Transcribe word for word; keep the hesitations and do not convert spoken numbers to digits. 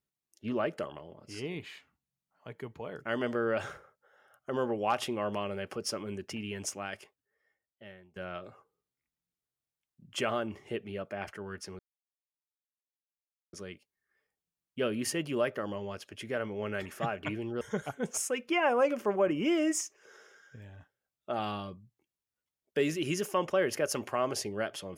You liked Armand once. Yeesh. I like good player. I remember uh, I remember watching Armand, and I put something in the T D N Slack, and uh, John hit me up afterwards and was like, yo, you said you liked Armand Watts, but you got him at one ninety-five. Do you even really? It's like, yeah, I like him for what he is. Yeah. Uh, but he's, he's a fun player. He's got some promising reps on